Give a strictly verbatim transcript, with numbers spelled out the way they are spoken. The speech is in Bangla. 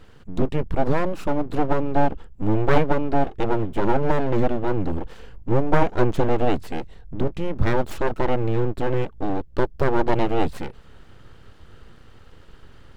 দুটি প্রধান সমুদ্র বন্দর মুম্বাই বন্দর এবং জওহরলাল নেহেরু বন্দর মুম্বাই অঞ্চলে রয়েছে। দুটি ভারত সরকারের নিয়ন্ত্রণে ও তত্ত্বাবধানে রয়েছে।